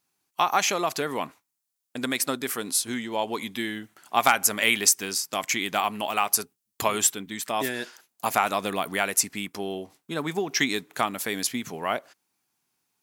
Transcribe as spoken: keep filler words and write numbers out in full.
I, I show love to everyone. And it makes no difference who you are, what you do. I've had some A-listers that I've treated that I'm not allowed to post and do stuff. Yeah, yeah. I've had other like reality people. You know, we've all treated kind of famous people, right?